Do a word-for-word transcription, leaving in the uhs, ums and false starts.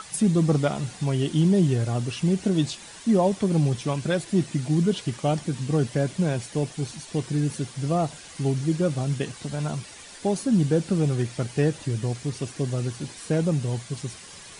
Svi dobar dan, moje ime je Radoš Mitrović i u Autogramu ću vam predstaviti gudački kvartet broj petnaest opus sto trideset dva Ludviga van Beethovena. Poslednji Beethovenovi kvarteti od opusa sto dvadeset sedam do opusa